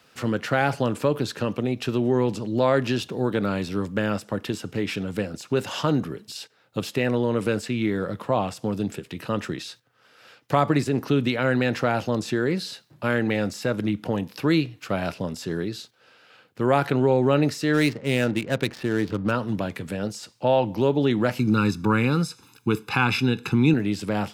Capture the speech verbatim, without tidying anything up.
from a triathlon-focused company to the world's largest organizer of mass participation events, with hundreds of standalone events a year across more than fifty countries. Properties include the Ironman Triathlon Series, Ironman seventy point three Triathlon Series, the Rock and Roll Running Series, and the Epic Series of mountain bike events, all globally recognized brands with passionate communities of athletes.